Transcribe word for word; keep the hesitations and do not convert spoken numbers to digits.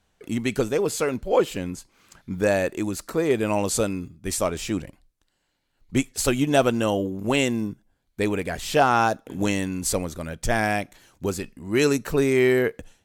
because there were certain portions that it was clear, then all of a sudden they started shooting. Be, so you never know when they would have got shot, when someone's going to attack. Was it really clear?